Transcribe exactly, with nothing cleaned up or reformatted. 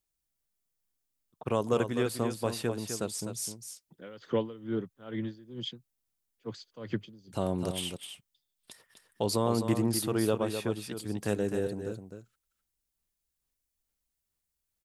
Kuralları biliyorsanız başlayalım isterseniz. Evet, kuralları biliyorum. Her gün izlediğim için çok sık takipçinizim. Tamamdır. Tamamdır. O zaman, o zaman birinci, birinci soruyla başlıyoruz. iki bin T L değerinde.